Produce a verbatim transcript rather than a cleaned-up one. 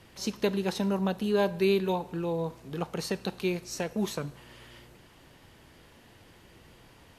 Existe aplicación normativa de los, los, de los preceptos que se acusan.